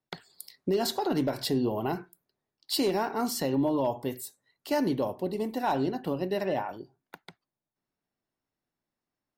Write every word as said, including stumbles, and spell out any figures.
Nella squadra di Barcellona c'era Anselmo López, che anni dopo diventerà allenatore del Real.